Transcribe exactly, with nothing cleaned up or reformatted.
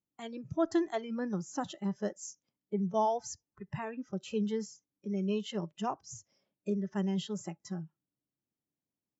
An important element of such efforts involves preparing for changes in the nature of jobs in the financial sector.